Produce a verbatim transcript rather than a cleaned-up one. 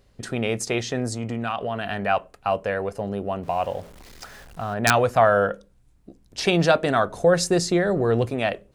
Between aid stations, you do not want to end up out there with only one bottle. Uh, now with our change up in our course this year, we're looking at